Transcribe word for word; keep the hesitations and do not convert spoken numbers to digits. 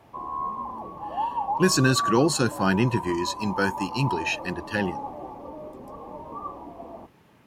Listeners could also find interviews in both the English and Italian.